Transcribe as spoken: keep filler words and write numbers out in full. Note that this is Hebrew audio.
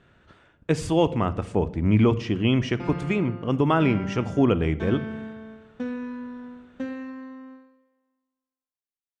עשרות מעטפות עם מילות שירים שכותבים רנדומליים שלחו ללייבל,